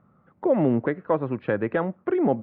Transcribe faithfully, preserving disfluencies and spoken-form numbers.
Comunque, che cosa succede? Che a un primo